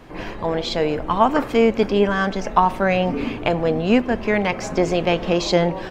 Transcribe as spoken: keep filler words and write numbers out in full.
I want to show you all the food the D Lounge is offering, and when you book your next Disney vacation,